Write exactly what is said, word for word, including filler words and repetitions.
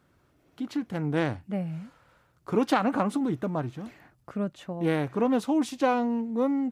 끼칠 텐데 네. 그렇지 않은 가능성도 있단 말이죠. 그렇죠. 예, 그러면 서울시장은